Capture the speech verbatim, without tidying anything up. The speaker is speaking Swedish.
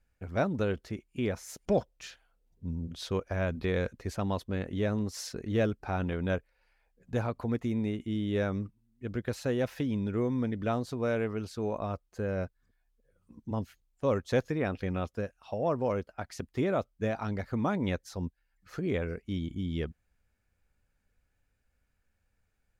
vänder till e-sport så är det tillsammans med Jens hjälp här nu när det har kommit in i, i jag brukar säga finrum, men ibland så är det väl så att eh, man förutsätter egentligen att det har varit accepterat, det engagemanget som sker i, i